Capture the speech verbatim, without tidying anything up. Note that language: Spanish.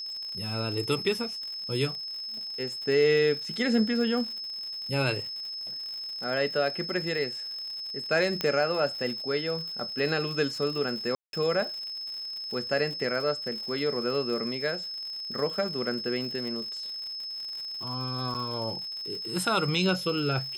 Ya, dale. ¿Tú empiezas o yo? Este, si quieres empiezo yo. Ya, dale. Ahora, ahí te va. ¿Qué prefieres? ¿Estar enterrado hasta el cuello a plena luz del sol durante ocho horas? ¿O estar enterrado hasta el cuello rodeado de hormigas rojas durante veinte minutos? Oh, esas hormigas son las